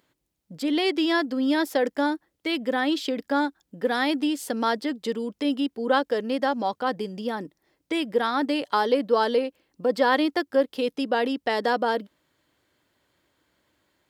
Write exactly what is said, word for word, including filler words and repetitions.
जि'ले दियां दूइयां सड़कां ते ग्राईं शिड़कां ग्राएं दी समाजिक जरूरतें गी पूरा करने दा मौका दिंदियां न ते ग्रांऽ दे आले दुआले बजारें तक्कर खेतीबाड़ी पैदाबार